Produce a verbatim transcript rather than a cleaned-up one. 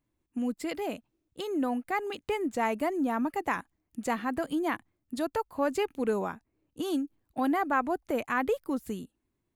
ᱢᱩᱪᱟᱹᱫ ᱨᱮ ᱤᱧ ᱱᱚᱝᱠᱟᱱ ᱢᱤᱫᱴᱟᱝ ᱡᱟᱭᱜᱟᱧ ᱧᱟᱢ ᱟᱠᱟᱫᱟ ᱡᱟᱦᱟᱸ ᱫᱚ ᱤᱧᱟᱹᱜ ᱡᱚᱛᱚ ᱠᱷᱚᱡᱮ ᱯᱩᱨᱟᱹᱣᱟ ᱾ ᱤᱧ ᱚᱱᱟ ᱵᱟᱵᱚᱫᱛᱮ ᱟᱹᱰᱤ ᱠᱩᱥᱤ ᱾